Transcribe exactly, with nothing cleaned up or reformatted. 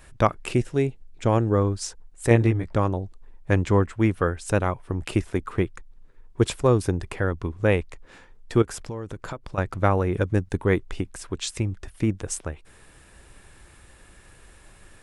Doc Keithley, John Rose, Sandy McDonald, and George Weaver set out from Keithley Creek, which flows into Caribou Lake, to explore the cup-like valley amid the great peaks which seemed to feed this lake.